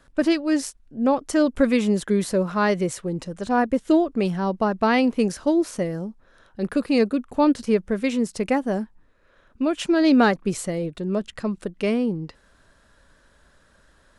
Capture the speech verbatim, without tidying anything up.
But it was not till provisions grew so high this winter that I bethought me how by buying things wholesale and cooking a good quantity of provisions together, much money might be saved and much comfort gained.